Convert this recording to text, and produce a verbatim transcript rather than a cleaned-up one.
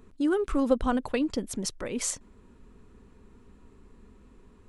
You improve upon acquaintance, Miss Brace.